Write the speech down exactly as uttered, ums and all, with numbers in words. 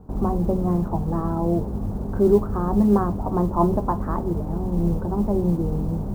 มันเป็นงานของเราคือลูกค้ามันมามันพร้อมจะปะทะอยู่แล้วก็ต้องใจเย็นๆ